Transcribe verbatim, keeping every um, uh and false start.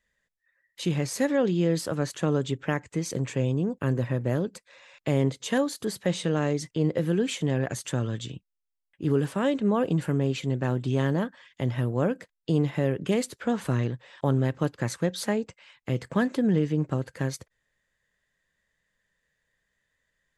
She has several years of astrology practice and training under her belt and chose to specialize in evolutionary astrology. You will find more information about Diana and her work in her guest profile on my podcast website at Quantum Living Podcast.